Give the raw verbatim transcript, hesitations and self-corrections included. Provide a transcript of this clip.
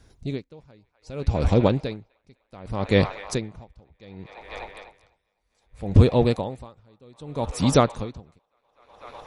呢個亦都係使到台海穩定極大化嘅正確途徑。蓬佩奧嘅講法係對中國指責佢同